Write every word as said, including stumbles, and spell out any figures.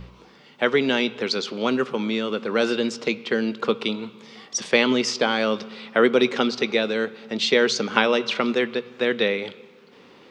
Every night there's this wonderful meal that the residents take turns cooking. It's family styled. Everybody comes together and shares some highlights from their, their day.